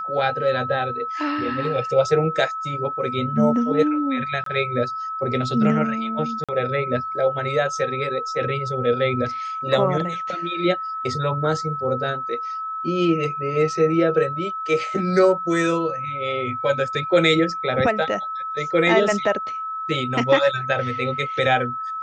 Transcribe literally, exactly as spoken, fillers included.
cuatro de la tarde. Y él me dijo, esto va a ser un castigo porque no puede No, romper las reglas, porque nosotros nos regimos no, sobre reglas, la humanidad se rige, se rige sobre reglas y la unión en correcto. familia es lo más importante. Y desde ese día aprendí que no puedo, eh, cuando estoy con ellos, claro está, Falta cuando estoy con ellos, sí, adelantarte. sí, no puedo adelantarme, tengo que esperar.